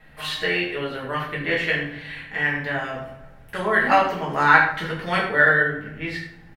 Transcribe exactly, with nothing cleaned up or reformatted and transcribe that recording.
State. It was a rough condition, and uh, the Lord helped him a lot to the point where he's